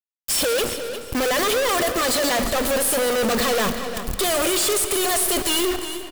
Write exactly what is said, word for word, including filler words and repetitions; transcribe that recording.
मला नाही आवडत माझ्या लॅपटॉपवर सिनेमे बघायला. केवढीशी स्क्रीन असते ती.